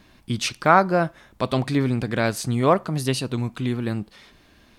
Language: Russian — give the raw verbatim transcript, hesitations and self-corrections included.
и Чикаго, потом Кливленд играет с Нью-Йорком, здесь, я думаю, Кливленд